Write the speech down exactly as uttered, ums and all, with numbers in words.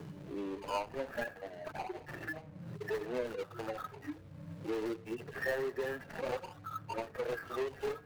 y confianza de miedo como de evidencia con este resultado